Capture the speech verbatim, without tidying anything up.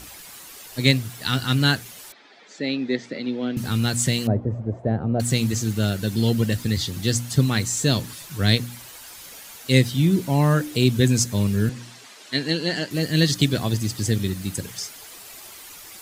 again, I, I'm not saying this to anyone. I'm not saying like this is the stat. I'm not saying this is the, the global definition, just to myself, right? If you are a business owner, and, and, and let's just keep it obviously specifically to detailers.